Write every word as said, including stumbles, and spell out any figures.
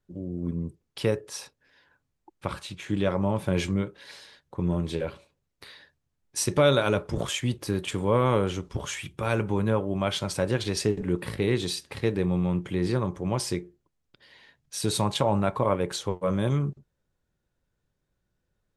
ou une quête particulièrement. Enfin, je me, comment dire? C'est pas à la poursuite, tu vois. Je poursuis pas le bonheur ou machin. C'est-à-dire que j'essaie de le créer, j'essaie de créer des moments de plaisir. Donc pour moi, c'est se sentir en accord avec soi-même